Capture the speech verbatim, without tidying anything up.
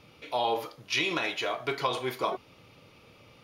of G major because we've got